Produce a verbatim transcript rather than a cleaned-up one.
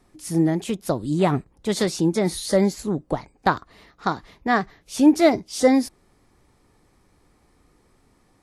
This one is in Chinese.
只能去走一样，就是行政申诉管道。好，那行政申